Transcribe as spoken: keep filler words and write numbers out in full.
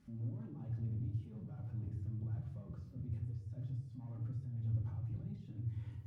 more likely to be killed by police than black folks, but because it's such a smaller percentage of the population,